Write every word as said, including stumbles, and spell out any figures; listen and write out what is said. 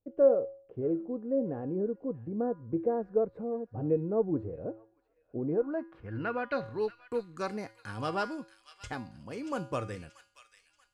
त खेलकुदले नानीहरूको दिमाग विकास गर्छ भन्ने नबुझेर उनीहरूलाई खेल्नबाट रोकटोक गर्ने आमा बाबु ठ्याम्मै मन पर्दैन।